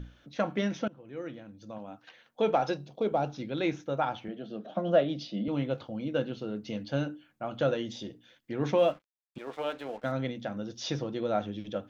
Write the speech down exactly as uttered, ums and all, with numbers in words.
像编顺口溜一样，你知道吗？会把这会把几个类似的大学就是框在一起，用一个统一的就是简称，然后叫在一起。比如说，比如说就我刚刚跟你讲的这七所帝国大学就叫